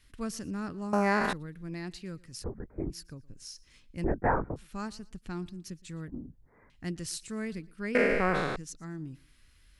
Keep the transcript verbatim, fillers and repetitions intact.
Was it not long afterward when Antiochus overcame Scopas in a battle, fought at the fountains of Jordan, and destroyed a great part of his army,